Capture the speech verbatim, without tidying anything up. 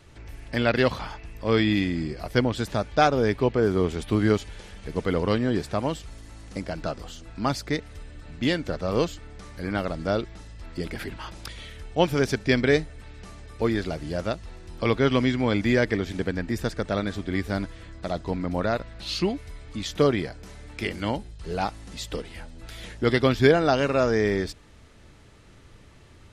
En La Rioja. Hoy hacemos esta tarde de COPE de los estudios de COPE Logroño y estamos encantados, más que bien tratados, Elena Grandal y el que firma. once de septiembre, hoy es la Diada, o lo que es lo mismo el día que los independentistas catalanes utilizan para conmemorar su historia, que no la historia. Lo que consideran la guerra de